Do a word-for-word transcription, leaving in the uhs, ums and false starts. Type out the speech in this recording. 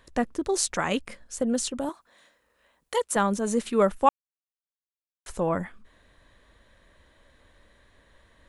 "Detectable strike?" said Mister Bell. "That sounds as if you were far from Thor."